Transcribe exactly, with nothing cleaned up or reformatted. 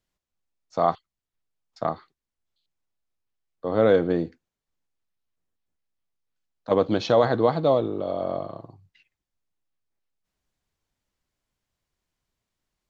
صح. صح. القاهرة يا بيه. طب هتمشيها واحد واحدة ولا؟